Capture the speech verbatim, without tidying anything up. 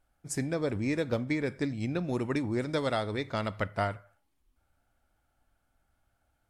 சின்னவர் வீர கம்பீரத்தில் இன்னும் ஒருபடி உயர்ந்தவராகவே காணப்பட்டார்.